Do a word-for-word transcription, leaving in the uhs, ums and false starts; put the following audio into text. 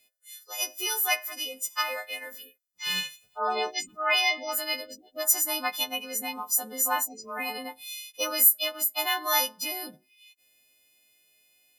It feels like for the entire interview. Oh, it was Brand, wasn't it? It was, what's his name? I can't think of his name off somebody's last name's Brand. And it, it was, it was, and I'm like, dude,